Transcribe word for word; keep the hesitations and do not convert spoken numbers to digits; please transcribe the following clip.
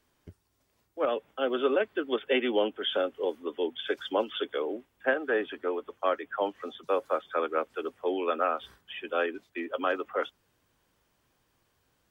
Well, I was elected with eighty-one percent of the vote six months ago. Ten days ago at the party conference, the Belfast Telegraph did a poll and asked, should I be, am I the person